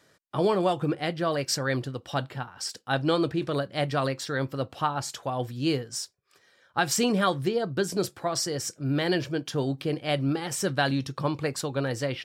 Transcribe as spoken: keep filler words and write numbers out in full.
I want to welcome Agile X R M to the podcast. I've known the people at Agile X R M for the past twelve years. I've seen how their business process management tool can add massive value to complex organizations.